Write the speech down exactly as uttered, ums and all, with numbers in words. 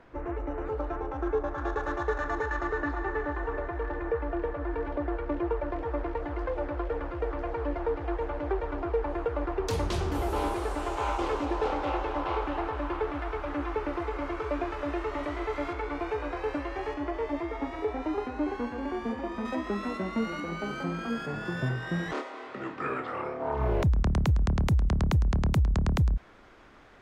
New paradigm.